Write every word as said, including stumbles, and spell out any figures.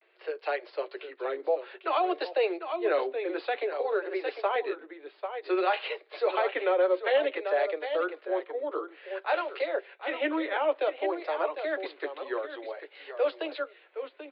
Titan still have to keep running the ball. No, I want this thing, you know, in the second quarter to be decided, so that I can, so I can not have a panic attack in the third and fourth quarter. I don't care. Get Henry out at that point in time. I don't care if he's fifty yards away. Those things are, those things.